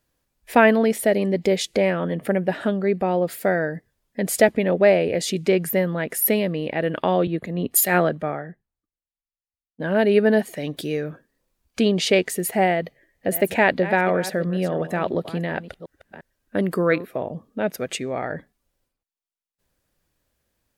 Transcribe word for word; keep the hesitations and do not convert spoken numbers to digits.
finally setting the dish down in front of the hungry ball of fur and stepping away as she digs in like Sammy at an all-you-can-eat salad bar. Not even a thank you. Dean shakes his head as the cat devours her meal without looking up. Ungrateful, that's what you are.